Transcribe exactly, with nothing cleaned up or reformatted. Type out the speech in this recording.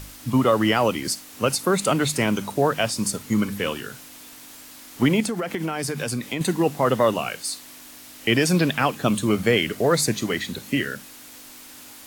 Buddha realities, let's first understand the core essence of human failure. We need to recognize it as an integral part of our lives. It isn't an outcome to evade or a situation to fear.